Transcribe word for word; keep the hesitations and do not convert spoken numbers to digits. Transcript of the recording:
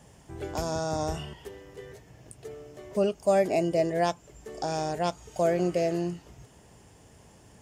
uh, whole corn and then rock uh, rock corn din.